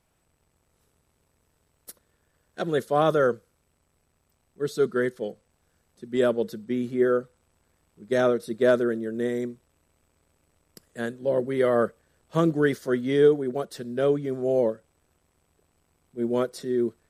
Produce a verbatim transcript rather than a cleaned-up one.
Heavenly Father, we're so grateful to be able to be here. We gather together in your name. And Lord, we are hungry for you. We want to know you more. We want to